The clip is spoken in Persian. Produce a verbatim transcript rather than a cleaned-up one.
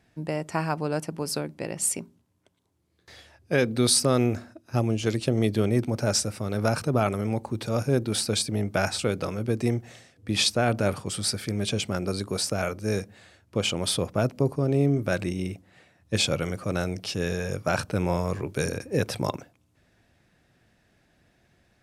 به تحولات بزرگ برسیم. دوستان همونجوری که میدونید متاسفانه وقت برنامه ما کوتاه. دوست داشتیم این بحث رو ادامه بدیم، بیشتر در خصوص فیلم چشم اندازی گسترده با شما صحبت بکنیم، ولی اشاره میکنن که وقت ما رو به اتمامه.